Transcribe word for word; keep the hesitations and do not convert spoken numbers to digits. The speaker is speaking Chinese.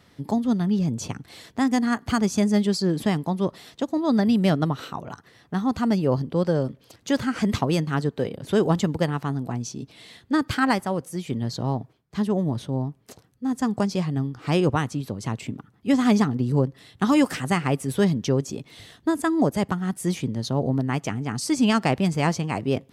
工作能力很强，但跟他他的先生就是虽然工作就工作能力没有那么好啦，然后他们有很多的，就他很讨厌他就对了，所以完全不跟他发生关系。那他来找我咨询的时候，他就问我说，那这样关系还能还有办法继续走下去吗？因为他很想离婚，然后又卡在孩子，所以很纠结。那当我在帮他咨询的时候，我们来讲一讲，事情要改变，谁要先改变？